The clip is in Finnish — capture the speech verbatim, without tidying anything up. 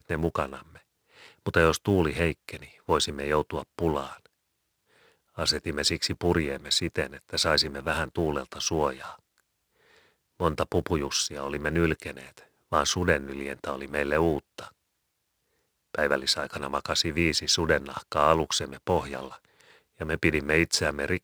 ne mukanamme, mutta jos tuuli heikkeni, voisimme joutua pulaan. Asetimme siksi purjeemme siten, että saisimme vähän tuulelta suojaa. Monta pupujussia olimme nylkeneet, vaan sudennyljentä oli meille uutta. Päivällisaikana makasi viisi sudennahkaa aluksemme pohjalla, ja me pidimme itseämme